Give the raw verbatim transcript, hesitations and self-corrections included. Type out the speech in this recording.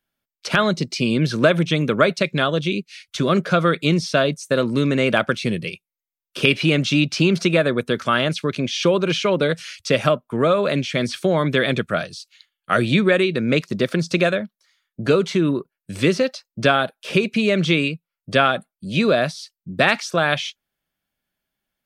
Talented teams leveraging the right technology to uncover insights that illuminate opportunity. K P M G teams together with their clients, working shoulder to shoulder to help grow and transform their enterprise. Are you ready to make the difference together? Go to visit.kpmg.us backslash